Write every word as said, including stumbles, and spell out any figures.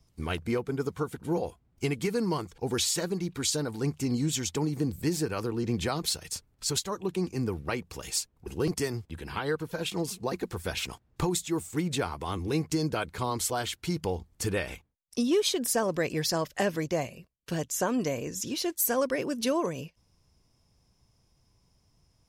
might be open to the perfect role. In a given month, over seventy percent of LinkedIn users don't even visit other leading job sites. So start looking in the right place. With LinkedIn, you can hire professionals like a professional. Post your free job on linkedin dot com slash people today. You should celebrate yourself every day, but some days you should celebrate with jewelry.